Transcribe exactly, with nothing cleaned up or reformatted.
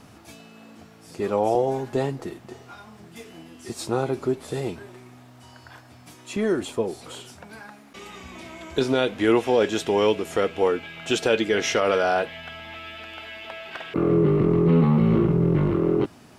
get all dented. It's not a good thing. Cheers, folks. Isn't that beautiful? I just oiled the fretboard. Just had to get a shot of that.